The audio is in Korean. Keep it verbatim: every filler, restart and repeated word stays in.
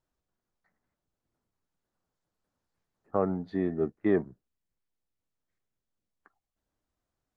현지 느낌.